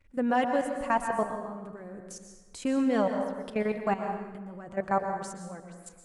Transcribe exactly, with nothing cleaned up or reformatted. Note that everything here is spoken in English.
The mud was impassable along the roads. Two mills were carried away, and the weather got worse and worse.